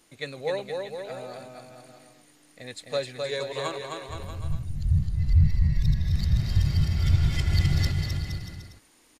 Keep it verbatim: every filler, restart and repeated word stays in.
in the world, uh, and it's a pleasure to be able to hunt them.